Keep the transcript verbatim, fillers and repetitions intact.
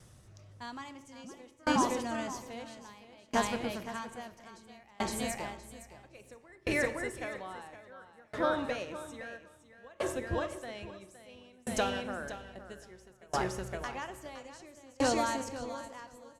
Uh, my name is Denise Fish, also known as Fish, and I am a customer proof of concept engineer at Cisco. Okay, so we're here at Cisco Live. Your home base. What is the coolest thing you've seen, done, or heard at this year's Cisco Live? I gotta say, this year's Cisco Live is absolutely